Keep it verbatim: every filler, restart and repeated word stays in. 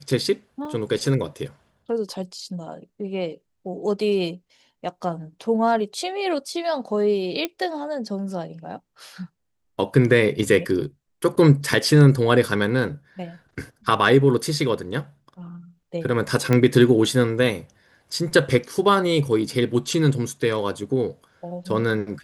칠십 정도까지 치는 것 같아요. 그래도 잘 치신다. 이게 뭐 어디 약간 동아리 취미로 치면 거의 일 등 하는 점수 아닌가요? 어, 근데 이제 네. 그 조금 잘 치는 동아리 가면은 네. 다 마이볼로 치시거든요. 아, 네. 그러면 다 장비 들고 오시는데 진짜 백 후반이 거의 제일 못 치는 점수대여가지고 어, 저는